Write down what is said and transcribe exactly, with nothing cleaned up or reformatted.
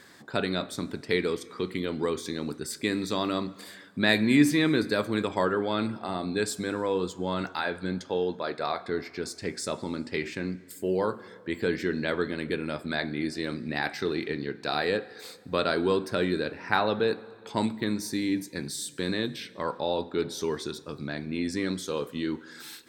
cutting up some potatoes, cooking them, roasting them with the skins on them. Magnesium is definitely the harder one. Um, this mineral is one I've been told by doctors just take supplementation for, because you're never going to get enough magnesium naturally in your diet. But I will tell you that halibut, pumpkin seeds, and spinach are all good sources of magnesium. So if you